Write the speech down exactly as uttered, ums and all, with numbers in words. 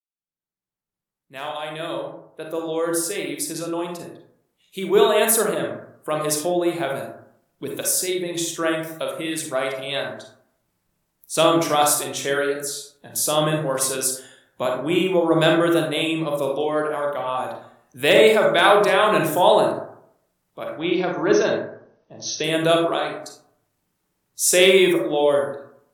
Now I know that the Lord saves his anointed. He will answer him from his holy heaven with the saving strength of his right hand. Some trust in chariots and some in horses, but we will remember the name of the Lord our God. They have bowed down and fallen, but we have risen and stand upright. Save, Lord,